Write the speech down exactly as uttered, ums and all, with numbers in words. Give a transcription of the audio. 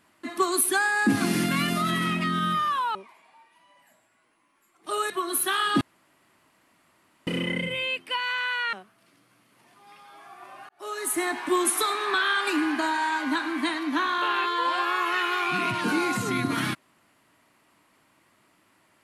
Se puso más linda la nena.